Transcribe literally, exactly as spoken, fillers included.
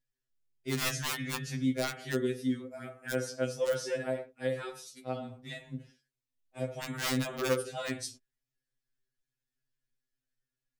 It is very good to be back here with you. Uh, as, as Laura said, I, I have um, been at Point Grey a number of times.